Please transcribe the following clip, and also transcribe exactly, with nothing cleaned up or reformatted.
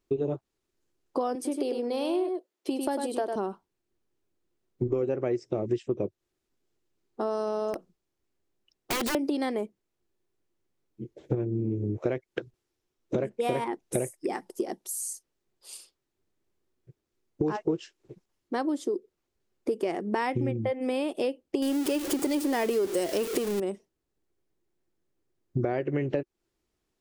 जरा कौन सी टीम ने फीफा जीता था? दो हज़ार बाईस का विश्व कप। अर्जेंटीना ने। Correct correct correct correct यप्स यप्स। पूछ पूछ। मैं पूछूं? ठीक है। बैडमिंटन में एक टीम के कितने खिलाड़ी होते हैं एक टीम में? बैडमिंटन